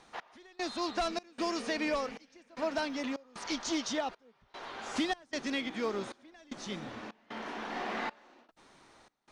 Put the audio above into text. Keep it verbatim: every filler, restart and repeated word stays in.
Filenin sultanları zoru seviyor. iki sıfırdan geliyoruz. iki iki yaptık. Final setine gidiyoruz. Final için.